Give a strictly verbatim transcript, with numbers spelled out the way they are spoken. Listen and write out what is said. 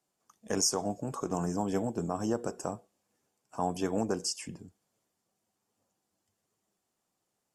Elle se rencontre dans les environs de Mariapata, à environ d'altitude.